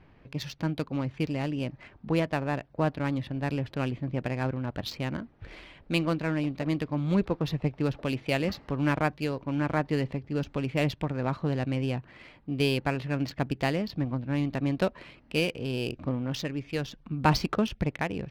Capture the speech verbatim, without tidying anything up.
que eso es tanto como decirle a alguien voy a tardar cuatro años en darle usted la licencia para que abra una persiana. Me he encontrado en un ayuntamiento con muy pocos efectivos policiales, por una ratio, con una ratio de efectivos policiales por debajo de la media de para las grandes capitales. Me encontré en un ayuntamiento que eh, con unos servicios básicos precarios.